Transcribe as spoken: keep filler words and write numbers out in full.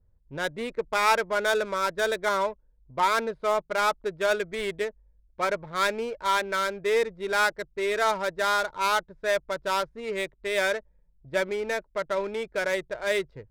नदीक पार बनल माजलगाँव बान्हसँ प्राप्त जल बीड, परभानी आ नान्देड़ जिलाक तेरह हजार आठ सय पचासी हेक्टेयर जमीनक पटौनी करैत अछि।